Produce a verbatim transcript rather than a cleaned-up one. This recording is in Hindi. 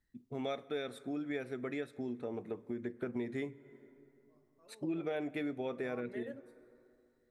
हमारा तो यार स्कूल भी ऐसे बढ़िया स्कूल था, मतलब कोई दिक्कत नहीं थी। स्कूल वैन के भी बहुत यार हाँ ऐसे। मेरे